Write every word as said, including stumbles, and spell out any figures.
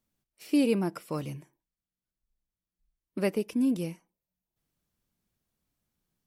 Фири Макфолин. В этой книге